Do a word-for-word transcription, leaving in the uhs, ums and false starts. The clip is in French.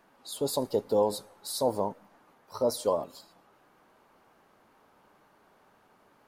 soixante-quatorze, cent vingt Praz-sur-Arly